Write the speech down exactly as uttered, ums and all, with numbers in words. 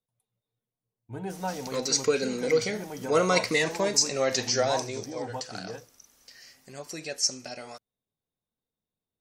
I'll just put it in the middle here. One of my command points in order to draw a new order tile. And hopefully get some better ones.